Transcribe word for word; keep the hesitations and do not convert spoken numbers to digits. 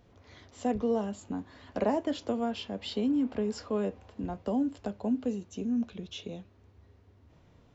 Согласна. Рада, что ваше общение происходит на том в таком позитивном ключе.